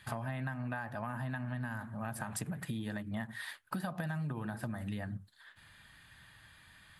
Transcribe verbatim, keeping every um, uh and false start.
เขาให้นั่งได้แต่ว่าให้นั่งไม่นานแต่ว่าสามสิบนาทีอะไรเงี้ยก็ชอบไปนั่งดูนะสมัยเรียน